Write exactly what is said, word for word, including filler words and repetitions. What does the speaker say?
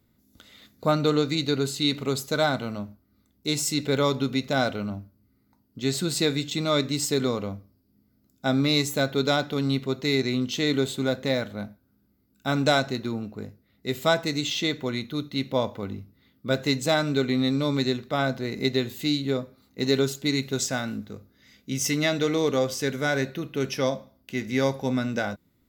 Quando lo videro si prostrarono, essi però dubitarono. Gesù si avvicinò e disse loro: A me è stato dato ogni potere in cielo e sulla terra. Andate dunque e fate discepoli tutti i popoli, battezzandoli nel nome del Padre e del Figlio e dello Spirito Santo, insegnando loro a osservare tutto ciò che vi ho comandato.